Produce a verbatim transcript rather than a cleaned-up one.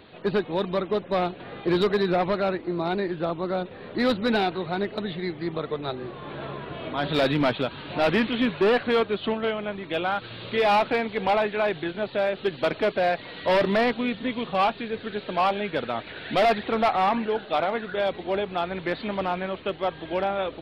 इसे और बरकत पा रिजो के इजाफा कर ईमान इजाफा कर ये उस बिना तो खाने का भी शरीफ की बरकत ना ले। माशाल्लाह जी माशाल्लाह। नाज़रीन तुसीं देख रहे हो तो सुन रहे हो उन्होंने गल्लां कि आखिर इनके माड़ा जिहड़ा बिजनेस है इस बरकत है और मैं कोई इतनी कोई खास चीज़ इस इस्तेमाल नहीं करता। माड़ा जिस तरह आम लोग घर में पकौड़े बनाते हैं बेसन बनाते हैं उसके बाद पकौड़ा